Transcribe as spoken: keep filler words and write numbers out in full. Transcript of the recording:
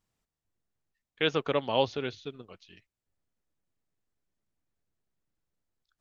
그래서 그런 마우스를 쓰는 거지.